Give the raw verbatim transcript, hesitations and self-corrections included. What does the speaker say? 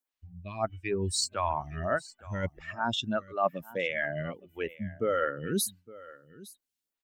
vaudeville star, her passionate love affair with Burrs,